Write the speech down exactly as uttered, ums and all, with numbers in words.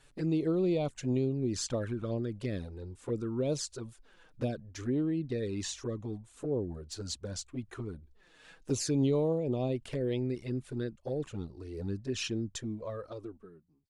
In the early afternoon we started on again, and for the rest of that dreary day struggled forwards as best we could, the Signor and I carrying the Infinite alternately in addition to our other burdens.